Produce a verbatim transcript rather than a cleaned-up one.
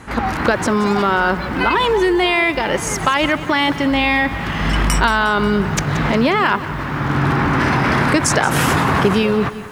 Got some uh, limes in there, got a spider plant in there, um, and yeah, good stuff. Give you